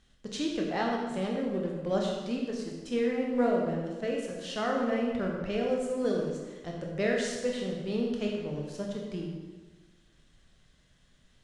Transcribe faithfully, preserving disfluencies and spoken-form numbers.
The cheek of Alexander would have blushed deep as his Tyrian robe, and the face of Charlemagne turned pale as the lilies at the bare suspicion of being capable of such a deed.